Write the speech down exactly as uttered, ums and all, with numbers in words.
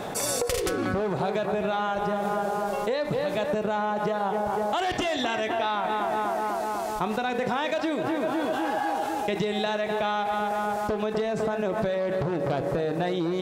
तो भगत राजा ए भगत राजा अरे जे लड़का हम तरह दिखाए कजू कि जे लड़का तुम जैसन पे ढूंढत नहीं